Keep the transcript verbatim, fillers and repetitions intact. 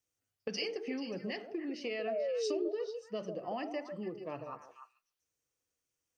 It ynterview wurdt net publisearre sûnder dat er de eintekst goedkard hat.